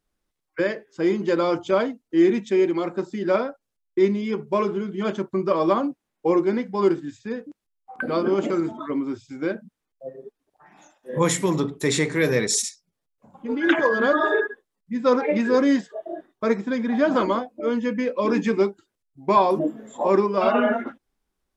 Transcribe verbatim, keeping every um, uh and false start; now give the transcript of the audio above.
ve Sayın Celal Çay, Eğriçayır markasıyla en iyi bal ödülünü dünya çapında alan organik bal üreticisi. Celal Bey, hoş geldiniz programımıza siz de. Hoş bulduk. Teşekkür ederiz. Şimdi ilk olarak biz, arı, biz arıyız hareketine gireceğiz ama önce bir arıcılık, bal, arılar,